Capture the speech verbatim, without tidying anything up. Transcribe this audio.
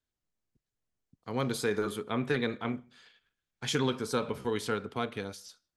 I wanted to say those. I'm thinking I'm. I should have looked this up before we started the podcast.